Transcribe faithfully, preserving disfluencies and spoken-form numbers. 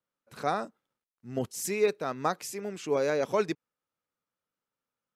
מוציא את המקסימום שהוא היה יכול.